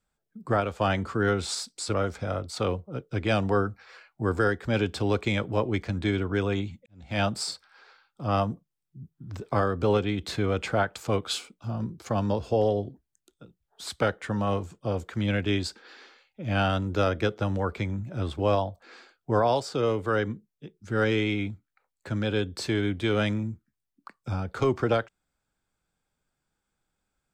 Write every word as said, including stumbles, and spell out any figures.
gratifying careers that I've had. So uh, again, we're we're very committed to looking at what we can do to really enhance um, th- our ability to attract folks um, from a whole spectrum of, of communities and uh, get them working as well. We're also very, very committed to doing uh, co-production